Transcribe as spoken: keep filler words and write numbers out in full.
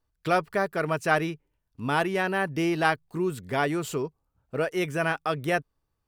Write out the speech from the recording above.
क्लबका कर्मचारी Mariana de ला क्रुज गायोसो र एकजना अज्ञात